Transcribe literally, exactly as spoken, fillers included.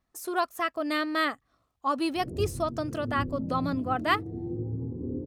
सुरक्षाको नाममा अभिव्यक्ति स्वतन्त्रताको दमन गर्दा